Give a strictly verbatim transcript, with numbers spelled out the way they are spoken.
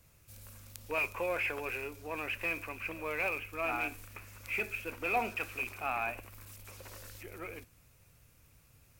Well, Corsa was a, one that came from somewhere else, but I mean ships that belonged to Fleet. Aye.